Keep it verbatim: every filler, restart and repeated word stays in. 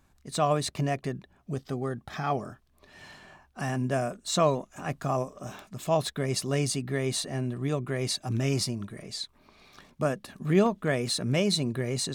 It's always connected with the word power. And uh, so I call uh, the false grace lazy grace and the real grace amazing grace. But real grace, amazing grace, is